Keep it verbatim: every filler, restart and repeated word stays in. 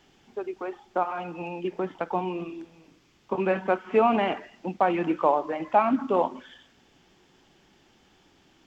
di questa, di questa con, conversazione un paio di cose. Intanto